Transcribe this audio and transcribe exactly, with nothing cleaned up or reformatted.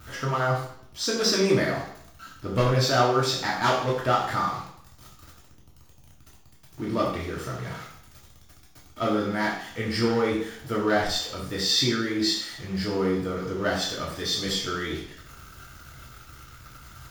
Extra Mile, send us an email, the bonus hours at outlook dot com. We'd love to hear from you. Other than that, enjoy the rest of this series. Enjoy the, the rest of this mystery.